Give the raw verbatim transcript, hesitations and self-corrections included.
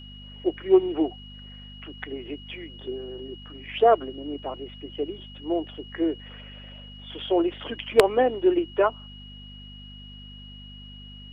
au plus haut niveau. Toutes les études les plus fiables menées par des spécialistes montrent que ce sont les structures mêmes de l'État